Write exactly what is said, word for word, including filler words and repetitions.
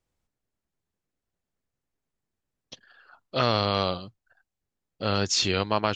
呃呃，企鹅妈妈